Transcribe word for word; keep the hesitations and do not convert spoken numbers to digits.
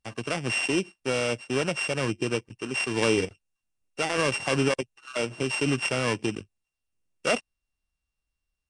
انا كنت رايح في الصيف آه، في وانا في ثانوي كده، كنت لسه صغير. رايح انا واصحابي بقى في سنة ثانوي وكده. بس